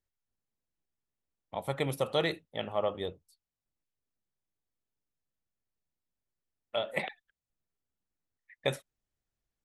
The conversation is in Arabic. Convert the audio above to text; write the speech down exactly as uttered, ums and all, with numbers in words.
هو فاكر مستر طارق؟ يا نهار ابيض. آه، كانت